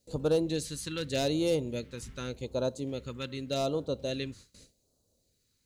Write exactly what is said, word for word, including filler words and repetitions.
ख़बरनि जो सिलसिलो जारी है। हिन वक़्त असीं तव्हांखे कराची में ख़बर ॾींदा हलूं त तइलीम